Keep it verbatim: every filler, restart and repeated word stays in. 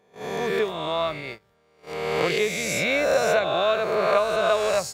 o teu nome, porque visitas agora por causa da oração.